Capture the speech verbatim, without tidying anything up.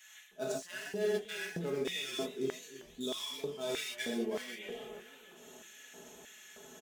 A standard hand conveyor is long, high, and wide.